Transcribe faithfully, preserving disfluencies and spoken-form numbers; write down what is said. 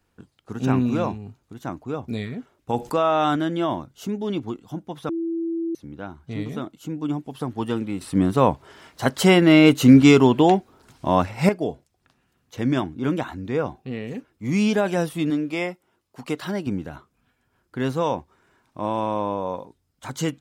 그렇지 않고요. 음. 그렇지 않고요. 네. 법관은요 신분이 헌법상 있습니다. 신분상, 예. 신분이 헌법상 보장돼 있으면서 자체 내 징계로도 어, 해고, 제명 이런 게 안 돼요. 예. 유일하게 할 수 있는 게 국회 탄핵입니다. 그래서 어, 자체